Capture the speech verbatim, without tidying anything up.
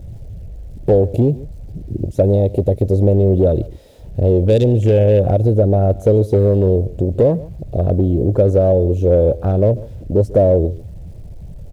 polky sa nejaké takéto zmeny udiali. Hej, verím, že Arteta má celú sezónu túto, aby ukázal, že áno, dostal